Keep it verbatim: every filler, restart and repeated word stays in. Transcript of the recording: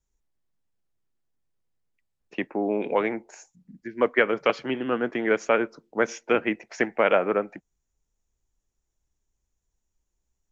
Tipo, um- alguém te diz uma piada que tu achas minimamente engraçada e tu começas a rir tipo, sem parar durante tipo,